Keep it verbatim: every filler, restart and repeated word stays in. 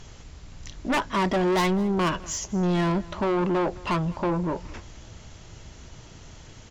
What are the landmarks near Telok Paku Road?